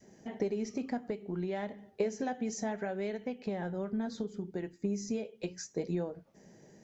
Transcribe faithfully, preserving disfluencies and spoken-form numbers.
característica peculiar es la pizarra verde que adorna su superficie exterior.